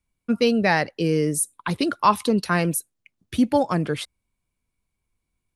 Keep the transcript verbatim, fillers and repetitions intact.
something that is, I think oftentimes people understand